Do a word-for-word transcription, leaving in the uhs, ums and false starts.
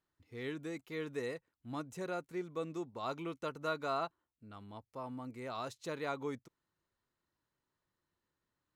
ಹೇಳ್ದೆ ಕೇಳ್ದೆ ಮಧ್ಯರಾತ್ರಿಲ್ ಬಂದು ಬಾಗ್ಲು ತಟ್ದಾಗ ನಮ್ಮಪ್ಪ ಅಮ್ಮಂಗೆ ಆಶ್ಚರ್ಯ ಆಗೋಯ್ತು.